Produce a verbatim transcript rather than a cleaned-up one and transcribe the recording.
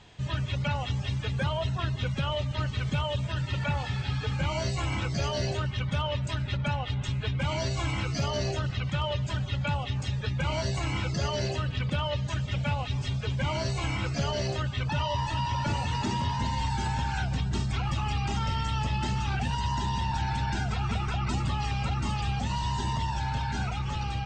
Developers, developers, developers, developers, developers, developers, developers, developers, developers, developers, developers, developers, developers, developers, developers, developers, developers, developers, developers.